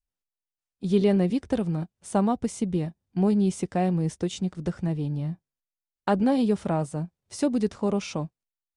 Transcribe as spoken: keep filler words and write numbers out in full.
Елена Викторовна сама по себе мой неиссякаемый источник вдохновения. Одна ее фраза «все будет хорошо».